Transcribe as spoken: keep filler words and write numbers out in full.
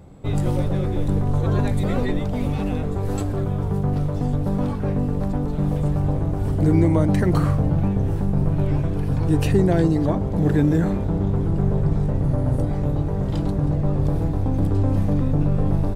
늠름한 탱크. 이게 케이 나인인가? 모르겠네요.